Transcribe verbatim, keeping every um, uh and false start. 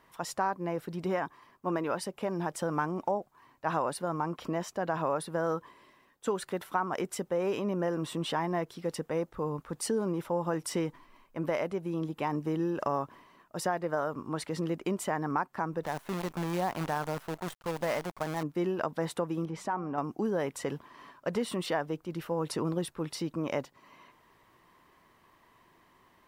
fra starten af, fordi det her, må man jo også erkende, har taget mange år. Der har også været mange knaster, der har også været to skridt frem og et tilbage indimellem, synes jeg, når jeg kigger tilbage på, på tiden i forhold til, jamen, hvad er det, vi egentlig gerne vil, og, og så har det været måske sådan lidt interne magtkampe, der har fyldt lidt mere, end der har været fokus på, hvad er det, Grønland vil, og hvad står vi egentlig sammen om udad til. Og det synes jeg er vigtigt i forhold til udenrigspolitikken, at